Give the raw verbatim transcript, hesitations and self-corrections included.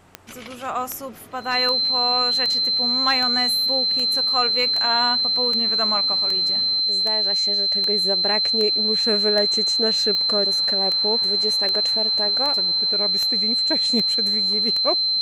Bardzo dużo osób wpadają po rzeczy typu majonez, bułki, cokolwiek, a po południu wiadomo, alkohol idzie. Zdarza się, że czegoś zabraknie i muszę wylecieć na szybko do sklepu dwudziestego czwartego. Zakupy to robię z tydzień wcześniej, przed Wigilią.